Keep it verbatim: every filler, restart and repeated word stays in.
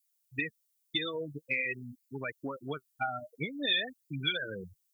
this skilled and like what what uh